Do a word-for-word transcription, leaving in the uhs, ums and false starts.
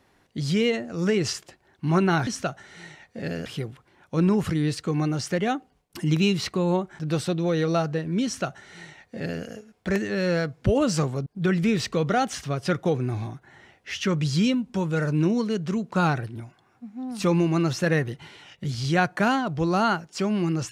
Є лист монаха Онуфріївського монастиря, Львівського, до судової влади міста, позов до Львівського братства церковного, щоб їм повернули друкарню цьому монастиреві, яка була цьому монастирі